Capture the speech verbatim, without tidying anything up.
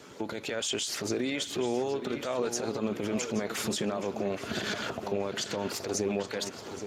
O que é que achas de fazer isto ou outro e tal, etcétera. Também para vermos como é que funcionava com, com a questão de trazer uma orquestra.